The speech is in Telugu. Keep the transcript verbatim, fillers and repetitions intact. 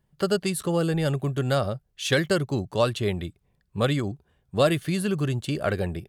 దత్తత తీసుకోవాలని అనుకుంటున్న షెల్టర్కు కాల్ చేయండి మరియు వారి ఫీజుల గురించి అడగండి.